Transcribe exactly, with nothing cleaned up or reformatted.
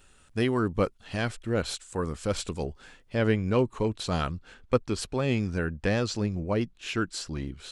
They were but half-dressed for the festival, having no coats on, but displaying their dazzling white shirt-sleeves.